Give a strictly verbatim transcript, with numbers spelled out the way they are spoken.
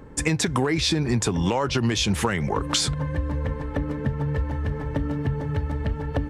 integration into larger mission frameworks.